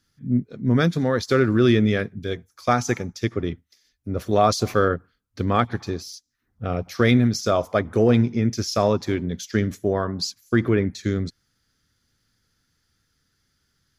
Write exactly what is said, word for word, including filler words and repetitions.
Memento mori started really in the the classic antiquity, and the philosopher Democritus uh, trained himself by going into solitude in extreme forms, frequenting tombs.